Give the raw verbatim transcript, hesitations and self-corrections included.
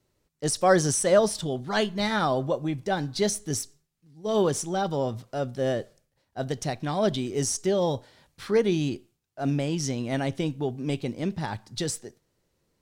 as far as a sales tool right now, what we've done, just this lowest level of, of the of the technology is still pretty amazing, and I think will make an impact. Just that